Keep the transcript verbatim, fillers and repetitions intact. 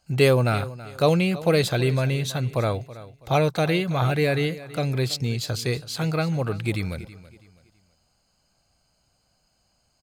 देवना गावनि फरायसालिमानि सानफोराव भारतारि माहारियारि कांग्रेसनि सासे सांग्रां मददगिरिमोन।